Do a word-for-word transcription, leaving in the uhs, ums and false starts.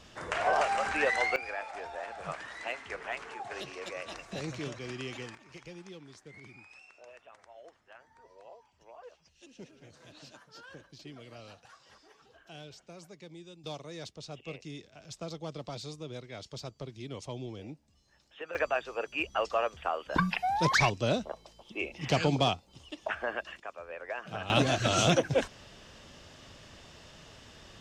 Oh, buen día, moltes gràcies, eh? Però thank you, thank you, que diria aquell. Thank you, que diria aquell. Què, què diria el mister Bean? Eh, ja, oh, thank you, oh, sí, m'agrada. Estàs de camí d'Andorra i has passat sí. per aquí. Estàs a quatre passes de Berga, has passat per aquí, no? Fa un moment. Sempre que passo per aquí, el cor em salta. Et salta? Sí. I cap on va? Cap a Berga. Ah, ah.